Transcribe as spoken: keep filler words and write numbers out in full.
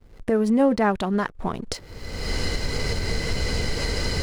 There was no doubt on that point.